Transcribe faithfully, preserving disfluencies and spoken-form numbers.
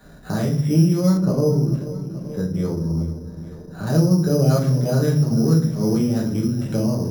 I see you are cold, said the old woman. I will go out and gather some wood, for we have used all.